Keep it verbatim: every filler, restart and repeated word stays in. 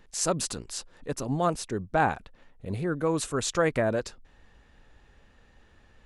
Substance. It's a monster bat, and here goes for a strike at it.